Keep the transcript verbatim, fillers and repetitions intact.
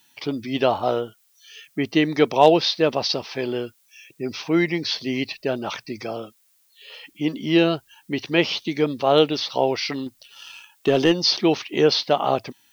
Widerhall, mit dem Gebraus der Wasserfälle, dem Frühlingslied der Nachtigall. In ihr mit mächtigem Waldesrauschen der Lenzluft erster Atem